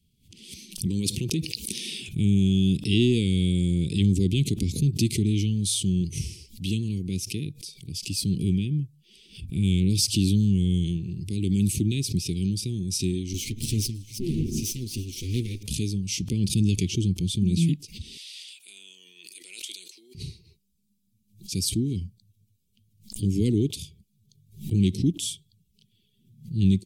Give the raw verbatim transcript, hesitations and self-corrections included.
Ben, on va se planter. Euh, et, euh, et on voit bien que par contre, dès que les gens sont bien dans leur basket, lorsqu'ils sont eux-mêmes, euh, lorsqu'ils ont, euh, on parle de mindfulness, mais c'est vraiment ça, hein, c'est je suis présent, c'est ça aussi, j'arrive à être présent, je suis pas en train de dire quelque chose en pensant à la suite. Euh, et ben là, tout d'un coup, ça s'ouvre, on voit l'autre, on l'écoute, on écoute.